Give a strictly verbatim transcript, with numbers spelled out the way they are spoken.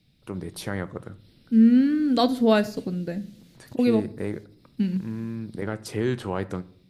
좀 내 취향이었거든. 음, 나도 좋아했어, 근데. 거기 막, 특히 내, 음. 음, 내가 제일 좋아했던